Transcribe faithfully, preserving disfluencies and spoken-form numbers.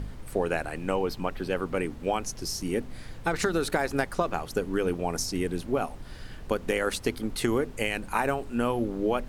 for that. I know as much as everybody wants to see it, I'm sure there's guys in that clubhouse that really want to see it as well. But they are sticking to it, and I don't know what